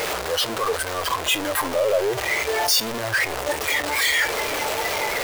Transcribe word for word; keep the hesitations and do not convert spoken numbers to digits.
asuntos relacionados con China, fundadora de China Geotech.